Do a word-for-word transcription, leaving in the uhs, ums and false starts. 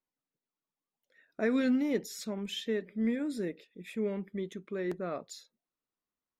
I will need some sheet music if you want me to play that.